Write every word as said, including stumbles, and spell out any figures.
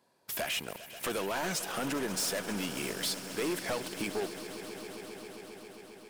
Professional. For the last one hundred seventy years, they've helped people